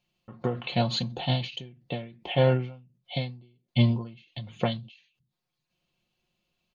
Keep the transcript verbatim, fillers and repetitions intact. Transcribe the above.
Broadcasting Pashto, Dari Persian, Hindi, English and French.